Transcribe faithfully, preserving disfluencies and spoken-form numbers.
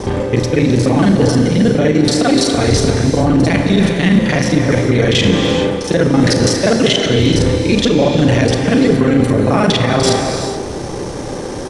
It's been designed as an innovative safe space that combines active and passive recreation. Set amongst established trees, each allotment has plenty of room for a large house